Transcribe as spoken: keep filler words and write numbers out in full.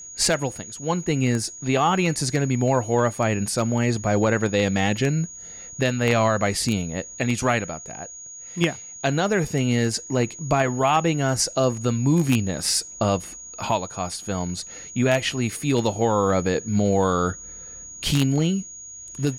several things. One thing is the audience is going to be more horrified in some ways by whatever they imagine than they are by seeing it. And he's right about that. Yeah. Another thing is, like, by robbing us of the moviness of Holocaust films, you actually feel the horror of it more keenly. The